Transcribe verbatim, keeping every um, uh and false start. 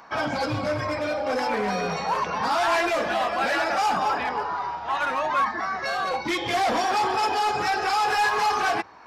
शादी करने की तरफ मजा नहीं आएगा। हाँ भाई लोग ठीक है हो